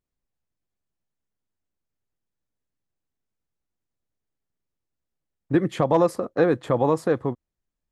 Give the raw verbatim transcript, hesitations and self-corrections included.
Değil mi? Çabalasa, evet çabalasa yapabilir.